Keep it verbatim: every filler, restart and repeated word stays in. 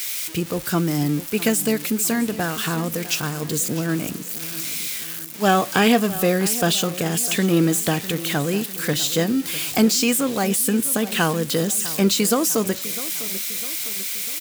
People come in because they're concerned about how their child is learning. Well, I have a very special guest. Her name is Doctor Kelly Christian, and she's a licensed psychologist, and she's also the